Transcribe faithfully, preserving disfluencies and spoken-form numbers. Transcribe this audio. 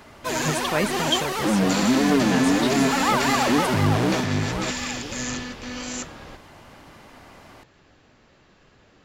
Has twice been shortlisted for the Massachusetts